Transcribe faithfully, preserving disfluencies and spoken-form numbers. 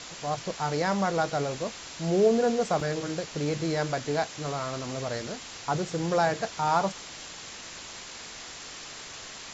വാസ്തു അറിയാൻ പാടില്ലാത്ത ആളുകൾക്ക് മൂന്നിലൊന്ന് സമയം കൊണ്ട് ക്രിയേറ്റ് ചെയ്യാൻ പറ്റുക എന്നുള്ളതാണ് നമ്മൾ പറയുന്നത്. അത് സിമ്പിളായിട്ട് ആറ്